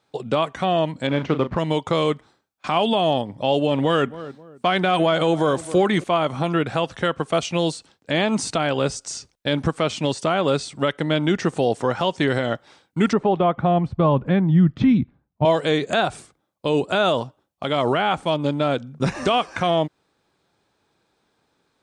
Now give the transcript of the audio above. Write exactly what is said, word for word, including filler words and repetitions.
dot com and enter the promo code How Long, all one word. Find out why over forty-five hundred healthcare professionals and stylists and professional stylists recommend Nutrafol for healthier hair. Nutrafol dot com, spelled N U T R A F O L. I got Raf on the nut dot com.